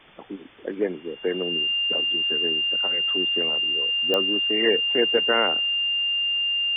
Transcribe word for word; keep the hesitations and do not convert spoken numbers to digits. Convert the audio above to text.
အခုအရင်ကပဲလုံးနေရောက်ကျစဲတဲ့တခါထိုးဆင်းလာပြီးတော့ရောက်ကျစဲရဲ့ဆဲတက်တာ